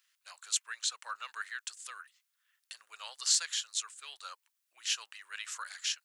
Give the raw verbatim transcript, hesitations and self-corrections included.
Now Cus brings up our number here to thirty, and when all the sections are filled up, we shall be ready for action.